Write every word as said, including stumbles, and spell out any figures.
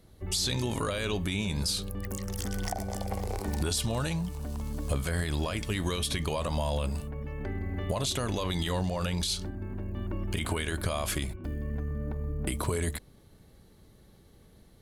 single varietal beans. This morning, a very lightly roasted Guatemalan. Want to start loving your mornings? Equator Coffee. Equator